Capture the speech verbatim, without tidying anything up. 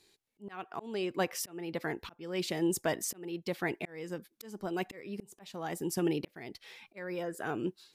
not only like so many different populations, but so many different areas of discipline. Like there, you can specialize in so many different areas. Um,